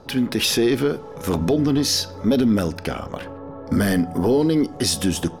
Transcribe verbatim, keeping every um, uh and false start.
vierentwintig zeven verbonden is met een meldkamer. Mijn woning is dus de